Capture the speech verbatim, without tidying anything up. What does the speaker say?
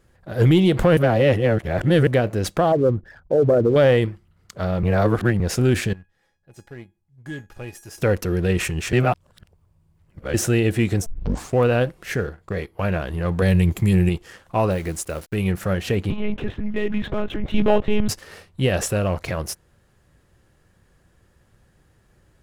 Uh, immediate point value. Yeah, there we go. I've never got this problem. Oh, by the way, um, you know, we're bringing a solution. That's a pretty good place to start the relationship. Basically, if you can for that, sure, great, why not? You know, branding, community, all that good stuff. Being in front, shaking and kissing babies, sponsoring T-ball teams. Yes, that all counts.